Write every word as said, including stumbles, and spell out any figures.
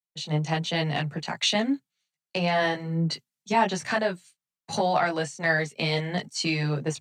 intention and protection. And yeah, just kind of pull our listeners in to this